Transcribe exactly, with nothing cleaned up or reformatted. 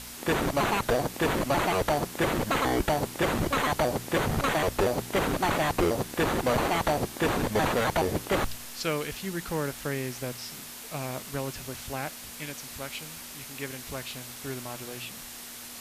This is my sample. This is my sample. This is my sample. This is my sample. This is my sample. This is my sample. This is my sample. This is my sample. So if you record a phrase that's uh, relatively flat in its inflection, you can give it inflection through the modulation.